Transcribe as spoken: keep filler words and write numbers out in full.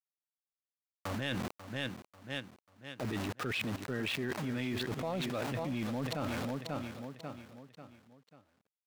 Amen. Amen. Amen. Amen. I bid you personal prayers here. You may use the pause button if you need more time. More time. More time. More time. More time.